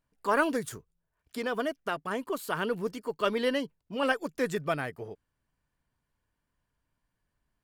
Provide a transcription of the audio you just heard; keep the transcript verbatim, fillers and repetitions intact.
कराउँदैछु किनभने तपाईँको सहानुभूतिको कमीले नै मलाई उत्तेजित बनाएको हो।